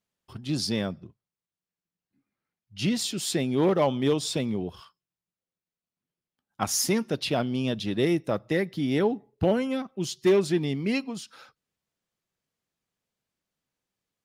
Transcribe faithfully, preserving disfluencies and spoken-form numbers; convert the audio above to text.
dizendo: disse o Senhor ao meu Senhor: assenta-te à minha direita até que eu ponha os teus inimigos